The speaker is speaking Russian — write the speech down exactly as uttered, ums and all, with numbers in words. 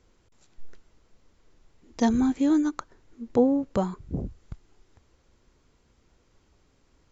домовенок буба